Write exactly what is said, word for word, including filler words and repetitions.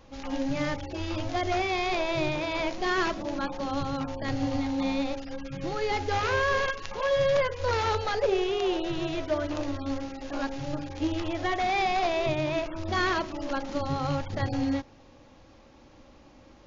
ñatti gare ka buma ko tanne muya do mulko mali doñu rakku tirade ka buma ko tanne